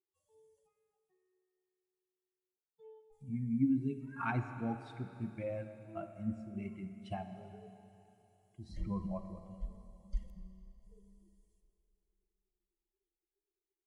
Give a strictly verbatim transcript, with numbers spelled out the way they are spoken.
Using icebox to prepare an insulated chamber to store hot water.